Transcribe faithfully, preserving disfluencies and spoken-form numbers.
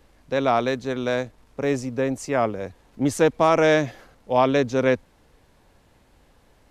de la alegerile prezidențiale. Mi se pare o alegere